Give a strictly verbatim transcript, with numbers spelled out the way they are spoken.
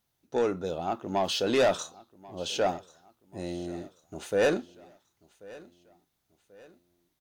פול ברע, כלומר שליח רשע נופל.